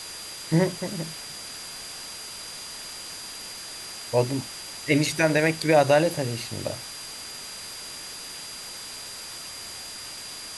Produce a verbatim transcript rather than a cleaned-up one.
Oğlum enişten demek ki bir adalet arayışında.